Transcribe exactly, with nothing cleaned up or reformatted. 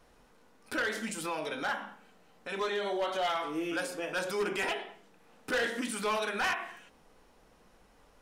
Perry's speech was longer than that. Anybody ever watch uh, yeah, let's, let's Do It Again? Perry's speech was longer than that.